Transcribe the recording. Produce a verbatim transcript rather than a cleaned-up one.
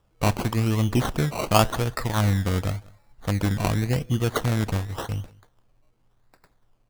Dazu gehören dichte, schwarze Korallenwälder, von denen einige über zwei Meter hoch sind.